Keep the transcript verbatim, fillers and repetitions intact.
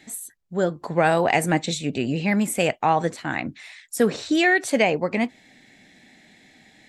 will grow as much as you do. You hear me say it all the time. So here today, we're going to